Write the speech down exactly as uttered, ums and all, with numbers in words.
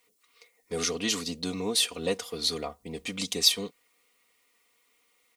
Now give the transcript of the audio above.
Mais aujourd'hui, je vous dis deux mots sur Lettres Zola, une publication